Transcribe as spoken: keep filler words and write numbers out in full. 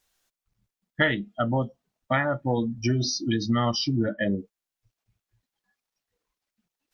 Hey, I bought pineapple juice with no sugar added.